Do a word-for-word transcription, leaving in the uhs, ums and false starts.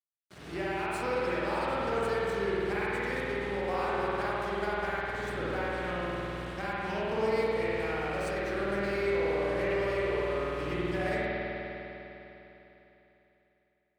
Yeah, absolutely. A lot of them goes into packaging. People will buy one pound, two pound packages that are back, you know, packed locally in, uh, let's say, Germany or Italy or the U K.